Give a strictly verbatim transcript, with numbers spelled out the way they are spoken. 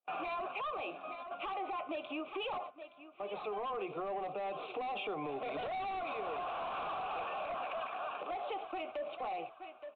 Now tell me, how does that make you feel? Make you feel? Like a sorority girl in a bad slasher movie. Where are you? Let's just put it this way.